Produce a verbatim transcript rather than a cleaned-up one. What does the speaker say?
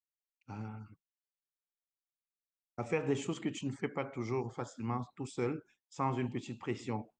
à, à faire des choses que tu ne fais pas toujours facilement tout seul, sans une petite pression.